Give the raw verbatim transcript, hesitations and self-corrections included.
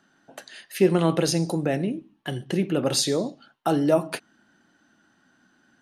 Firmen el present conveni, en triple versió, al lloc